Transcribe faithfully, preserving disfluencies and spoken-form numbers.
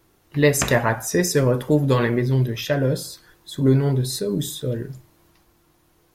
L'Escarratset se retrouve dans les maisons de Chalosse sous le nom de Saussol.